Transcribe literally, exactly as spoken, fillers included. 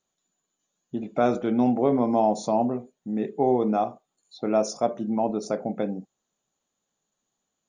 Ils passent de nombreux moments ensemble, mais Oona se lasse rapidement de sa compagnie.